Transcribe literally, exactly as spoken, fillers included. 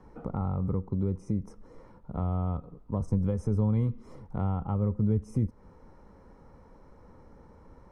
a v roku dvetisíc a vlastne dve sezóny a, a v roku dvetisíc